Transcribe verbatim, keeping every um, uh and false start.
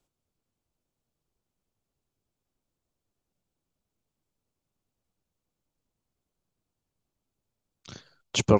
Tu parles